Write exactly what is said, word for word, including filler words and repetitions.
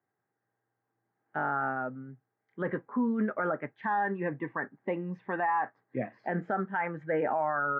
um, like a kun or like a chan, you have different things for that. Yes. And sometimes they are